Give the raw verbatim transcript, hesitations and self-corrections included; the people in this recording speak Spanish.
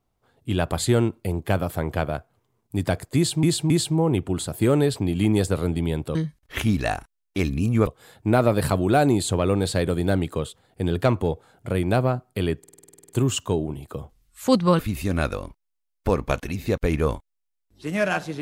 y la pasión en cada zancada. Ni tactismo, ni pulsaciones, ni líneas de rendimiento. Gila, el niño. Nada de jabulanis o balones aerodinámicos. En el campo reinaba el etrusco único. Fútbol aficionado. Por Patricia Peiró. Señoras y